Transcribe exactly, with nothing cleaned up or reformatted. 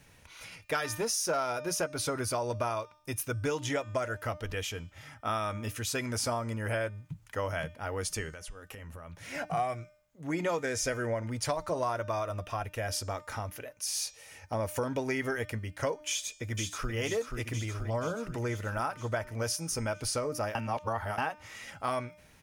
Guys, this uh, this episode is all about, it's the Build You Up Buttercup edition. Um, if you're singing the song in your head, go ahead. I was too. That's where it came from. Um, we know this, everyone. We talk a lot about on the podcast about confidence. I'm a firm believer it can be coached. It can be created. It can be learned, believe it or not. Go back and listen to some episodes. I am not that. Um